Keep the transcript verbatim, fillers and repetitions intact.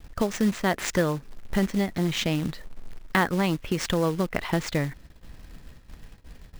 Coulson sat still, penitent and ashamed. At length he stole a look at Hester.